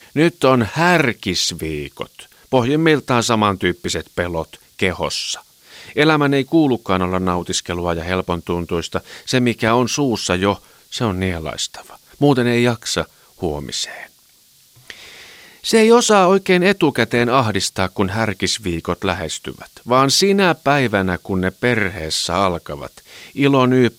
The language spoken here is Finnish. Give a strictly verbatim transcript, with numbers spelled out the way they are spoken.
Nyt on härkisviikot, pohjimmiltaan samantyyppiset pelot kehossa. Elämän ei kuulukaan olla nautiskelua ja helpon tuntuista. Se, mikä on suussa jo, se on nielaistava. Muuten ei jaksa huomiseen. Se ei osaa oikein etukäteen ahdistaa, kun härkisviikot lähestyvät, vaan sinä päivänä, kun ne perheessä alkavat, ilo nyyppii